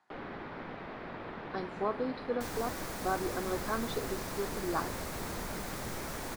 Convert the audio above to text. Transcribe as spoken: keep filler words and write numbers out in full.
Ein Vorbild für das Blatt war die amerikanische Illustrierte Life.